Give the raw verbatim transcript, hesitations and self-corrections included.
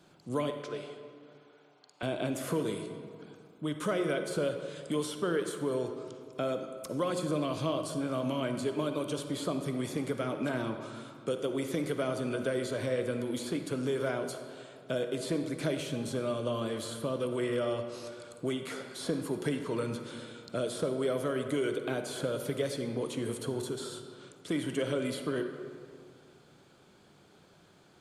rightly and fully. We pray that uh, your spirits will uh, write it on our hearts and in our minds. It might not just be something we think about now, but that we think about in the days ahead, and that we seek to live out uh, its implications in our lives. Father, we are weak, sinful people, and uh, so we are very good at uh, forgetting what you have taught us. Please, would your Holy Spirit